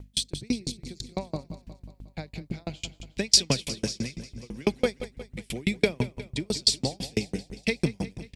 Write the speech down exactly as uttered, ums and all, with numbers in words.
to be is because God had compassion. Thanks so much for listening. But real quick, before you go, do us a small favor. Take a moment